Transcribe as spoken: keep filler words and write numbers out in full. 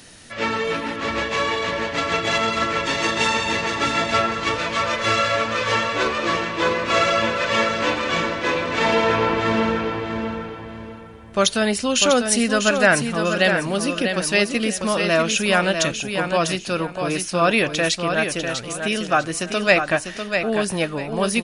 Poštovani slušaoci, dobar dan. Ovo vreme muzike posvetili smo Leošu Janačeku, kompozitoru koji je stvorio češki nacionalni stil dvadesetog veka. Uz njegovu muziku